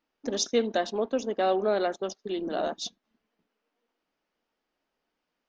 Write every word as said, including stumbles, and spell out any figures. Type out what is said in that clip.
trescientas motos de cada una de las dos cilindradas.